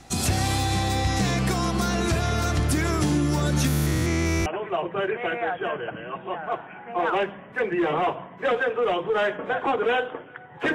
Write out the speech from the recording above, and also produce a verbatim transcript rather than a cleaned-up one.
老师你才是笑脸的哦，好来正题啊哈，廖建志老师来来看这边。